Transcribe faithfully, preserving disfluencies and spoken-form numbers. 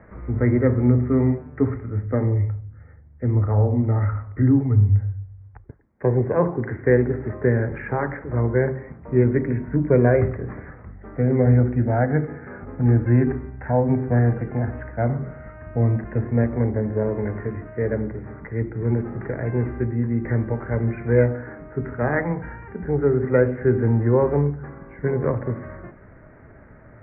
Und bei jeder Benutzung duftet es dann im Raum nach Blumen. Was uns auch gut gefällt, ist, dass der Shark-Sauger hier wirklich super leicht ist. Ich stelle mal hier auf die Waage und ihr seht eintausendzweihundertsechsundachtzig Gramm. Und das merkt man beim Saugen natürlich sehr, damit ist das Gerät besonders gut geeignet für die, die keinen Bock haben, schwer zu tragen, beziehungsweise vielleicht für Senioren. Schön ist auch, dass